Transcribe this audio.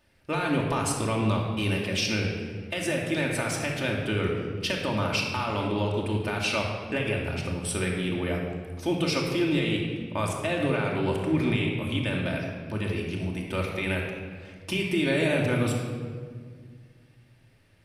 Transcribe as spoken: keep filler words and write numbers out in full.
Lánya Pásztor Anna énekesnő. ezerkilencszázhetventől Cseh Tamás állandó alkotótársa, legendás dalok szövegírója. Fontosabb filmjei az Eldorádó, a Turné, a Hídember vagy a Régi módi történet. Két éve jelent meg az